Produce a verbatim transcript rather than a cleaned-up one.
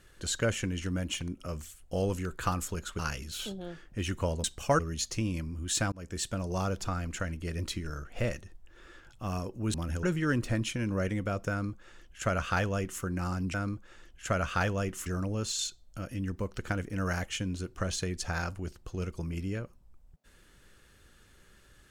discussion, as you mentioned, of all of your conflicts with guys, mm-hmm. as you call them, part of his team who sound like they spent a lot of time trying to get into your head. Uh, was one of your intention in writing about them to try to highlight for non-them, to try to highlight for journalists uh, in your book the kind of interactions that press aides have with political media?